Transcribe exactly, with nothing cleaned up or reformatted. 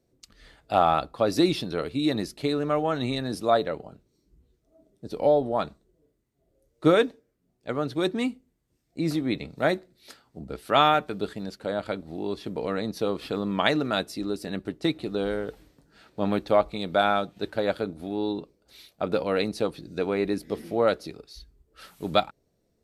uh, causations are he and his kalim are one, and he and his light are one. It's all one. Good? Everyone's with me? Easy reading, right? And in particular, when we're talking about the kayach hagvul of the Or Ein Sof, the way it is before Atzilus.